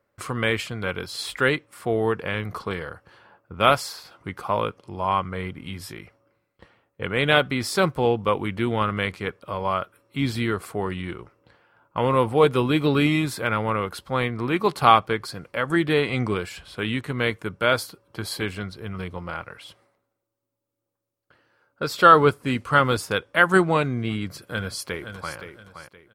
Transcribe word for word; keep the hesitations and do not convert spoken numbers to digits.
information that is straightforward and clear. Thus, we call it Law Made Easy. It may not be simple, but we do want to make it a lot easier for you. I want to avoid the legalese, and I want to explain legal topics in everyday English so you can make the best decisions in legal matters. Let's start with the premise that everyone needs an estate plan. An estate plan.